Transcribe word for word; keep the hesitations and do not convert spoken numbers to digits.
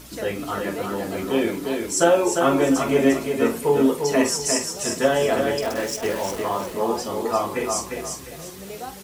thing I never normally do. So, so I'm going to give it give the full, full test, test today. I'm going to test it on hard floors, on carpets.